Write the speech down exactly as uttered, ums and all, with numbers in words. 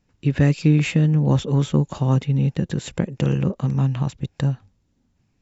evacuation was also coordinated to spread the load among hospitals